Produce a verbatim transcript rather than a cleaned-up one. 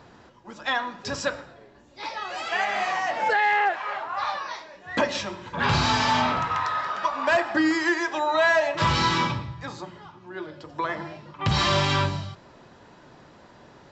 with anticipation. But maybe the rain isn't really to blame.